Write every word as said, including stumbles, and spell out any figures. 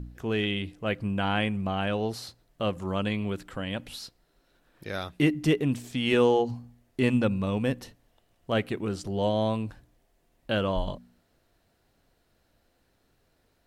like nine miles of running with cramps. Yeah. It didn't feel in the moment like it was long at all.